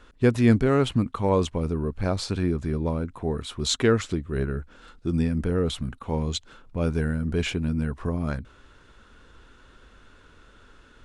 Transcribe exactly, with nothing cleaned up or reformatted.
Yet the embarrassment caused by the rapacity of the allied course was scarcely greater than the embarrassment caused by their ambition and their pride.